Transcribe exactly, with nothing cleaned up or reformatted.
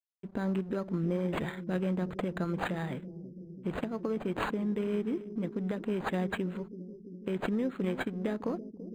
Pangiddwa ku mmeeza bagenda kuteeka mu caayi. Ekyakakobe kye kisembeeri ne kuddako ekya kivu, ekimyufu ne kiddako